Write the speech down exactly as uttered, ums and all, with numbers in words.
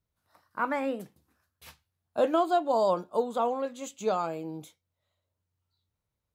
I mean, another one who's only just joined.